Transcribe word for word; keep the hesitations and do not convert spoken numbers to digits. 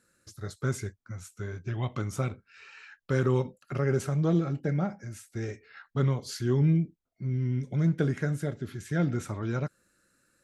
nuestra especie, este, llego a pensar. Pero regresando al, al tema, este, bueno, si un, mm, una inteligencia artificial desarrollara